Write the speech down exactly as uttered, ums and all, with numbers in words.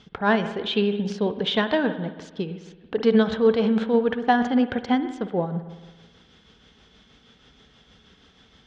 surprised that she even sought the shadow of an excuse, but did not order him forward without any pretence of one.